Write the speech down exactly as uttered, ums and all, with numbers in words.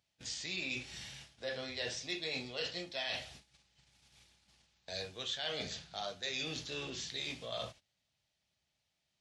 see that we are sleeping, wasting time. And Goswamis, uh, they used to sleep uh,